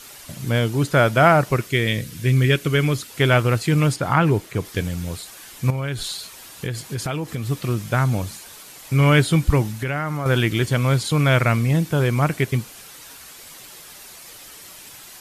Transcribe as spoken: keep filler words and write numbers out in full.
Me gusta dar porque de inmediato vemos que la adoración no es algo que obtenemos, no es, es, es algo que nosotros damos, no es un programa de la iglesia, no es una herramienta de marketing.